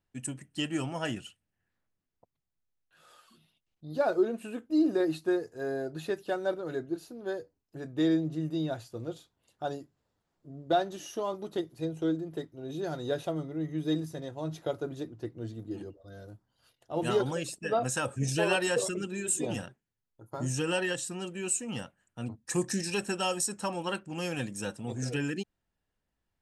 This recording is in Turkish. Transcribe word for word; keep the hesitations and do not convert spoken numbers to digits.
Ütopik geliyor mu? Hayır. Ya ölümsüzlük değil de işte e, dış etkenlerden ölebilirsin ve işte derin cildin yaşlanır. Hani bence şu an bu tek, senin söylediğin teknoloji hani yaşam ömrünü yüz elli seneye falan çıkartabilecek bir teknoloji gibi geliyor bana yani. Ama bu Ya ama yaklaşımda işte da mesela hücreler sonraki yaşlanır ölümsüzlük diyorsun yani. ya. Efendim? Hücreler yaşlanır diyorsun ya. Hani kök hücre tedavisi tam olarak buna yönelik zaten. O Evet, evet. hücrelerin